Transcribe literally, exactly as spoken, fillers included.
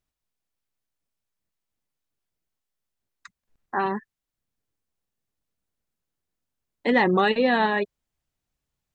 À, ý là mới ờ,